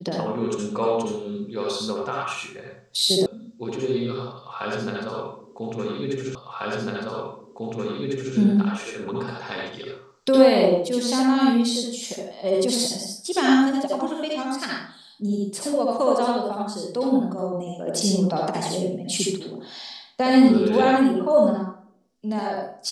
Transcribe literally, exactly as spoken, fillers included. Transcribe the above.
然对，后又是高中，又要升到大学。是的，我觉得一个孩子难找工作，一个就是孩子难找工作，一个就是大嗯。学的门槛太低了。对，就相当于是全呃，就是基本上它只要不是非常差，你通过扩招的方式都能够那个进入到大学里面去读。但是你读对。完了以后呢，那